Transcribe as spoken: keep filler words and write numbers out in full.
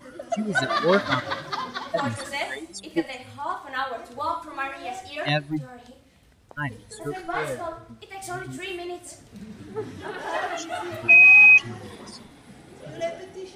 She was at work on What's this? It can take half an hour to walk from Maria's ear every to her hip. Time. It takes only three minutes.